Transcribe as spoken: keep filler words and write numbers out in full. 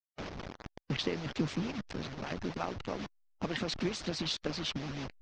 Ich sehe mich auf ihn, also weiter drauf. Aber ich habe gewusst, das ist, das ist meine